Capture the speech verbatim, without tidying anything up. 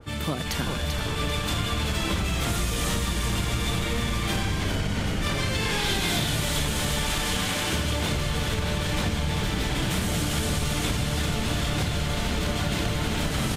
Portal.